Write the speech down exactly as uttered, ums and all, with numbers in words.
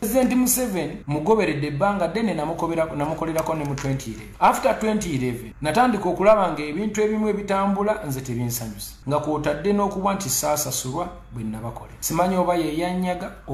President Museveni mugoberedde ebbanga ddene namukolerako ne mu twenty eleven. After twenty eleven natandika okulaba nga ebintu ebimu ebitambula nze tebinsanyusa nga kwotadde n'okuba nti saasasulwa bwe nabakola. Simanyi oba ye yanyaga